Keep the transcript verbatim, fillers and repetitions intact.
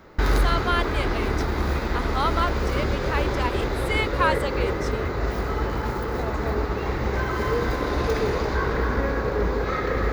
सामान्य अछि आ हम आब जे मिठाई चाही से खा सकैत छी।